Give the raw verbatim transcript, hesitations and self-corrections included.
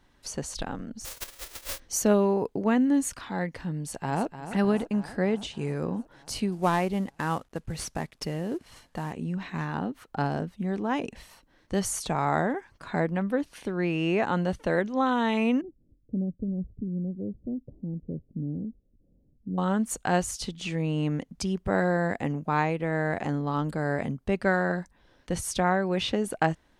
systems. So when this card comes up, I would encourage you to widen out the perspective that you have of your life. The Star, card number three on the third line, connecting us to universal consciousness, wants us to dream deeper and wider and longer and bigger. The Star wishes us